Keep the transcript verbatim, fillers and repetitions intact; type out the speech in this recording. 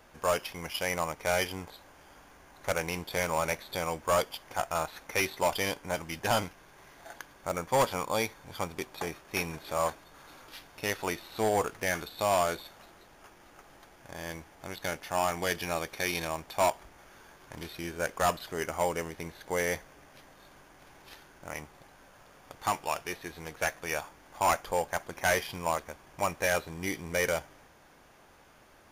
broaching machine on occasions. Cut an internal and external broach uh, key slot in it, and that'll be done. But unfortunately this one's a bit too thin, so I've carefully sawed it down to size, and I'm just going to try and wedge another key in on top and just use that grub screw to hold everything square. I mean, a pump like this isn't exactly a high torque application like a one thousand newton meter